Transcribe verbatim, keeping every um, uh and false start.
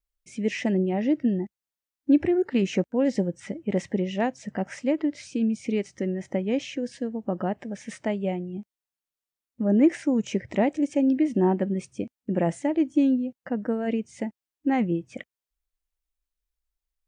Совершенно неожиданно не привыкли еще пользоваться и распоряжаться как следует всеми средствами настоящего своего богатого состояния. В иных случаях тратились они без надобности и бросали деньги, как говорится, на ветер.